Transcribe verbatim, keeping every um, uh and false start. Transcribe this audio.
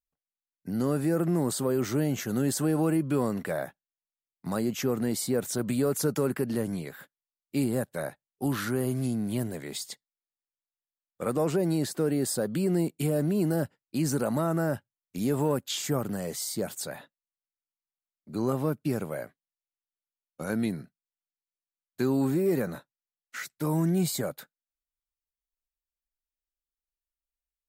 Но верну свою женщину и своего ребенка. Мое черное сердце бьется только для них. И это уже не ненависть. Продолжение истории Сабины и Амина из романа «Его черное сердце». Глава первая. Амин. Ты уверен, что он несет?